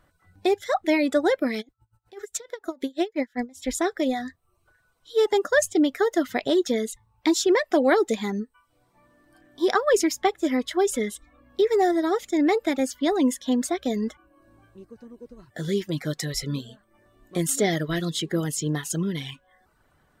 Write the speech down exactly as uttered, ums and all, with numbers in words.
It felt very deliberate. It was typical behavior for Mister Sakuya. He had been close to Mikoto for ages, and she meant the world to him. He always respected her choices, even though that often meant that his feelings came second. Leave Mikoto to me. Instead, why don't you go and see Masamune?